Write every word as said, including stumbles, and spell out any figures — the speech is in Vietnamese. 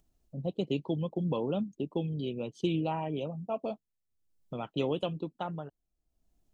Mình thấy cái thủy cung nó cũng bự lắm, thủy cung gì và Sila gì ở Bangkok á, mà mặc dù ở trong trung tâm mà